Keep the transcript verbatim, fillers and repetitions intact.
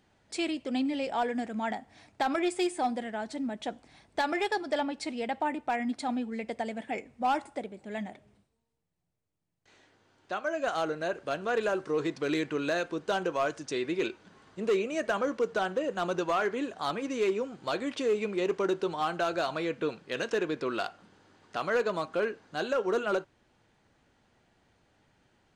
புதுச்சேரி துணைநிலை ஆளுநருமான தமிழிசை சவுந்தரராஜன் மற்றும் தமிழக முதலமைச்சர் எடப்பாடி பழனிசாமி உள்ளிட்ட தலைவர்கள் வாழ்த்து தெரிவித்துள்ளனர். தமிழக ஆளுநர் பன்வாரிலால் புரோஹித் வெளியிட்டுள்ள புத்தாண்டு வாழ்த்து செய்தியில், இந்த இனிய தமிழ் புத்தாண்டு நமது வாழ்வில் அமைதியையும் மகிழ்ச்சியையும் ஏற்படுத்தும் ஆண்டாக அமையட்டும் என தெரிவித்துள்ளார். தமிழக மக்கள் நல்ல உடல் நல